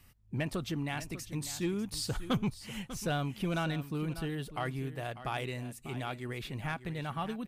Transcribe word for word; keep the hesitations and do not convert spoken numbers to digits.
Mental gymnastics Mental ensued. Gymnastics ensued. Some, some QAnon influencers argued that Biden's inauguration happened in a Hollywood